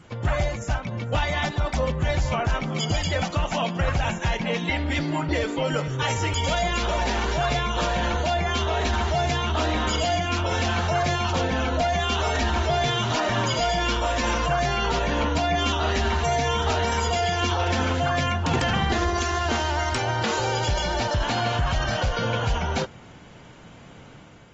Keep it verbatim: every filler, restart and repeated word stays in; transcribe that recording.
Praise am, why I no go praise for am? When them call for prayers, I dey lead people they follow. I sing oya oya oya oya oya oya oya oya oya oya oya oya oya oya oya